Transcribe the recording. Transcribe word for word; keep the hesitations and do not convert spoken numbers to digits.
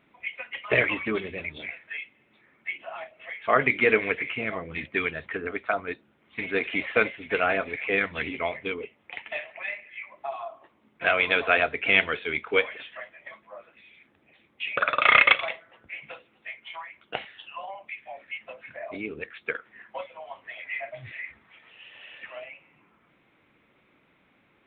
There, he's doing it anyway. It's hard to get him with the camera when he's doing it, because every time it seems like he senses that I have the camera, he don't do it. Now he knows I have the camera, so he quits. Elixir.